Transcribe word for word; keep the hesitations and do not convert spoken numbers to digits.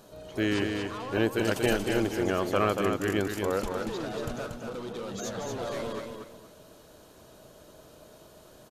The anything, I can't do anything else. I don't have the ingredients for it.